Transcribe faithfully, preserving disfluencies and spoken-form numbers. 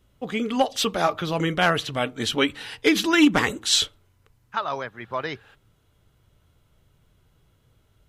Talking lots about, because I'm embarrassed about it this week, it's Lee Banks. Hello, everybody.